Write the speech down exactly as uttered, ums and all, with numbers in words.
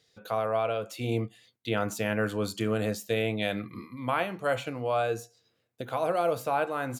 The Colorado team, Deion Sanders was doing his thing. And my impression was the Colorado sidelines